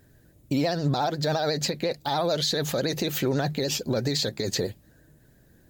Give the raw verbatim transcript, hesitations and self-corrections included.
Ian બાર જણાવે છે કે આ વર્ષે ફરીથી ફ્લૂના કેસ વધી શકે છે.